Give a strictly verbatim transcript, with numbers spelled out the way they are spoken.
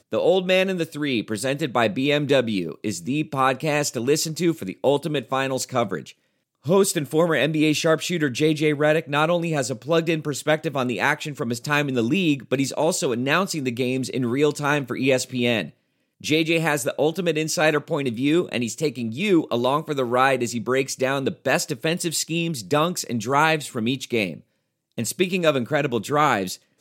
The Old Man and the Three, presented by B M W, is the podcast to listen to for the ultimate finals coverage. Host and former N B A sharpshooter J J Redick not only has a plugged-in perspective on the action from his time in the league, but he's also announcing the games in real time for E S P N. J J has the ultimate insider point of view, and he's taking you along for the ride as he breaks down the best defensive schemes, dunks, and drives from each game. And speaking of incredible drives,